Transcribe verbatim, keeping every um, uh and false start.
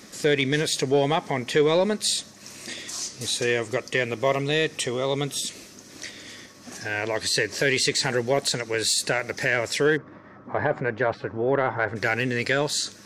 thirty minutes to warm up on two elements. You see I've got down the bottom there, two elements. Uh, like I said, thirty-six hundred watts, and it was starting to power through. I haven't adjusted water, I haven't done anything else.